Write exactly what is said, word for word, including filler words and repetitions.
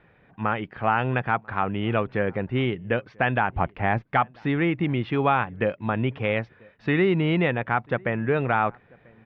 มาอีกครั้งนะครับคราวนี้เราเจอกันที่ The Standard Podcast กับซีรีส์ที่มีชื่อว่า The Money Case ซีรีส์นี้เนี่ยนะครับจะเป็นเรื่องราว